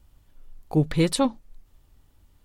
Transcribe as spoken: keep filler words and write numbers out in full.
Gruppetto